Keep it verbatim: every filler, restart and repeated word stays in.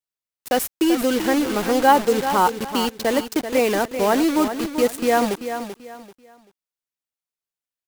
सस्ती दुल्हन महंगा दुल्हा इति चलच्चित्रेण बालीवुड् इत्यस्य